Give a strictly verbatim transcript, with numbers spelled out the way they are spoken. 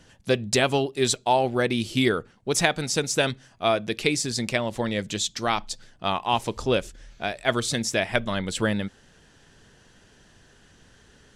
The devil is already here. What's happened since then? Uh, the cases in California have just dropped uh, off a cliff uh, ever since that headline was ran.